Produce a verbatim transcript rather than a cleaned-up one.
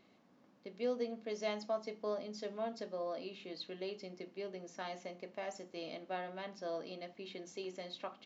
The building presents multiple insurmountable issues relating to building size and capacity, environmental inefficiencies, and structural